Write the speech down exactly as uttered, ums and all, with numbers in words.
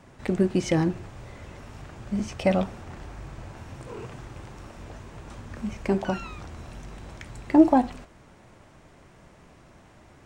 Kabuki-san. This is Kettle. This is Kumquat. Kumquat.